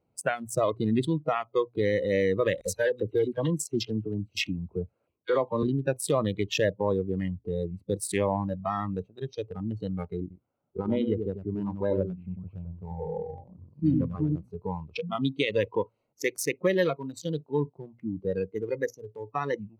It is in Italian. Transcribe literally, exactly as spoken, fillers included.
Stanza ottiene il risultato che eh, vabbè, sarebbe teoricamente seicentoventicinque, però con la limitazione che c'è poi ovviamente dispersione, banda, eccetera, eccetera, a me sembra che la media sia più o meno quella di cinquecento megabyte al secondo. Cioè, ma mi chiedo, ecco, se, se quella è la connessione col computer, che dovrebbe essere totale di